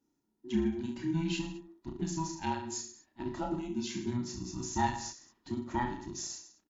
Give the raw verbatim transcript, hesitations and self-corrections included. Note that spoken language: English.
During incubation, the business ends and the company distributes its assets to creditors.